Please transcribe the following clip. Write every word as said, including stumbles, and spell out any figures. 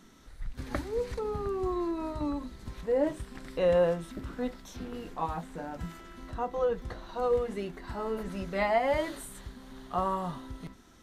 Ooh, this is pretty awesome. Couple of cozy, cozy beds. Oh.